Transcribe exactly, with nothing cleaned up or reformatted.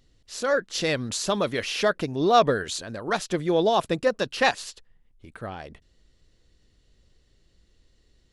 "Search him, some of you shirking lubbers, and the rest of you aloft, and get the chest," he cried.